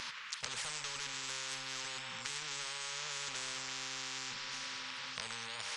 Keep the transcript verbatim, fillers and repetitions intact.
الحمد لله رب العالمين.